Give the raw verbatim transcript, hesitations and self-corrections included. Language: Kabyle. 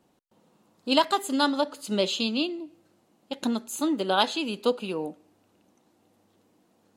Ilaq ad tennammeḍ akked tmacinin iqneṭṭsen d lɣaci di Tokyo.